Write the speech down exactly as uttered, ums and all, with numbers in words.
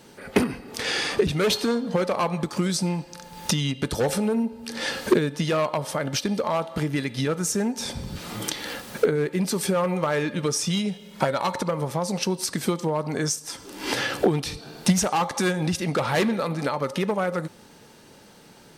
Ich möchte heute Abend begrüßen die Betroffenen, die ja auf eine bestimmte Art Privilegierte sind. Insofern, weil über sie eine Akte beim Verfassungsschutz geführt worden ist und diese Akte nicht im Geheimen an den Arbeitgeber weitergegeben